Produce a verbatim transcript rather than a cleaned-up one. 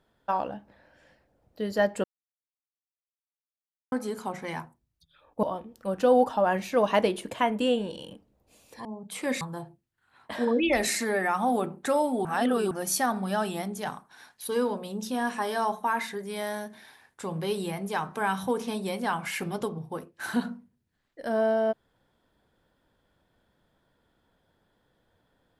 到了，就是在准。着急考试呀？我我周五考完试，我还得去看电影。哦，确实的，我也是。然后我周五还有个项目要演讲，所以我明天还要花时间准备演讲，不然后天演讲什么都不会。呃，